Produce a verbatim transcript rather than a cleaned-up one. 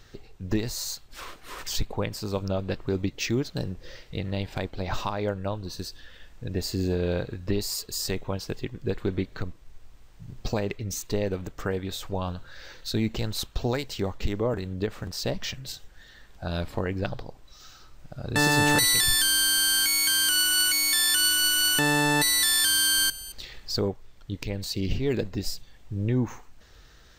this sequences of notes that will be chosen, and, and if I play higher note, this is this is a this sequence that it, that will be played instead of the previous one. So you can split your keyboard in different sections. Uh, for example, uh, this is interesting. So you can see here that this new